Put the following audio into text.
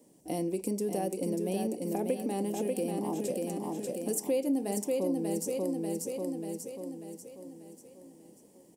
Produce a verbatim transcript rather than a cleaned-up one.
And we can do that in the main in Fabric Manager game object. Let's create an event called musical.